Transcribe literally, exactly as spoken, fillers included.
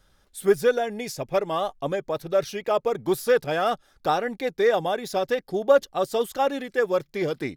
સ્વિટ્ઝર્લેન્ડની સફરમાં અમે પથદર્શિકા પર ગુસ્સે થયાં કારણ કે તે અમારી સાથે ખૂબ જ અસંસ્કારી રીતે વર્તતી હતી.